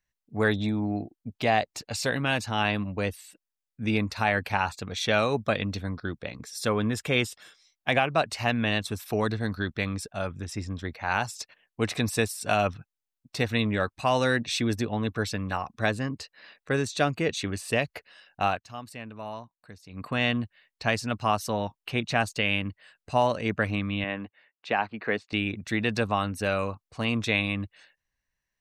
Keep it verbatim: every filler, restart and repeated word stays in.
where you get a certain amount of time with the entire cast of a show, but in different groupings. So in this case, I got about ten minutes with four different groupings of the season three cast, which consists of Tiffany New York Pollard. She was the only person not present for this junket. She was sick. Uh, Tom Sandoval, Christine Quinn, Tyson Apostle, Kate Chastain, Paul Abrahamian, Jackie Christie, Drita Davanzo, Plain Jane,